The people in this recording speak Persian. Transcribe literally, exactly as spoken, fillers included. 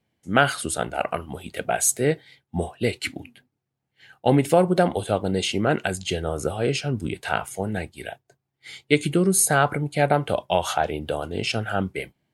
مخصوصا در آن محیط بسته مهلک بود. امیدوار بودم اتاق نشیمن از جنازه هایشان بوی تعفن نگیرد. یکی دو روز صبر می‌کردم تا آخرین دانهشان هم بمیرد.